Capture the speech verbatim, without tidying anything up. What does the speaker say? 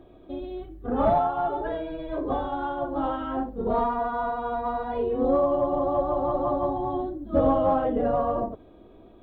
І пролила свою долю.